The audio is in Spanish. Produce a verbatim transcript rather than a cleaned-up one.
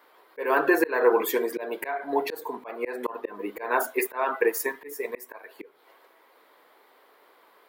Pero antes de la Revolución Islámica, muchas compañías norteamericanas estaban presentes en esta región.